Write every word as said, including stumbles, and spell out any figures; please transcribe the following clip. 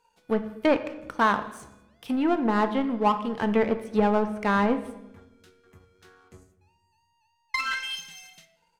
with thick clouds. Can you imagine walking under its yellow skies?